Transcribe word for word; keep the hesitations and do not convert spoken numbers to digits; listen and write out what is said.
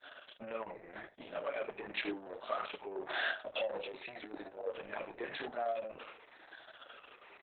known, you know, evidential or classical apologist. He's really more of an evidential guy.